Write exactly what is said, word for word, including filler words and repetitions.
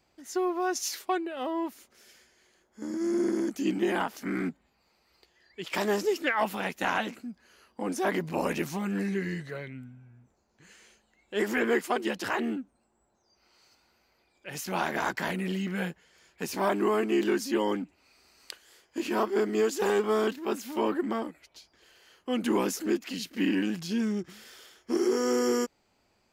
sowas von auf. Die Nerven. Ich kann das nicht mehr aufrechterhalten. Unser Gebäude von Lügen. Ich will mich von dir trennen. Es war gar keine Liebe. Es war nur eine Illusion. Ich habe mir selber etwas vorgemacht. Und du hast mitgespielt.